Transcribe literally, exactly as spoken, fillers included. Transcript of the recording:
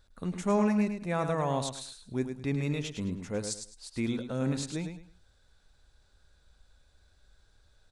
Controlling it, the other asks, with diminished interest, still earnestly.